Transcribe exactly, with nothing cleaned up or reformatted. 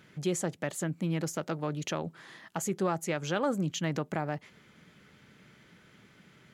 desaťpercentný nedostatok vodičov. A situácia v železničnej doprave